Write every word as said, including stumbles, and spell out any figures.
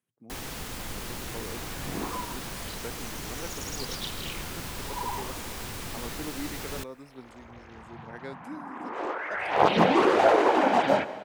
تموت عملت له بايدي كده اللي هو دوس بنزين بنزين حاجات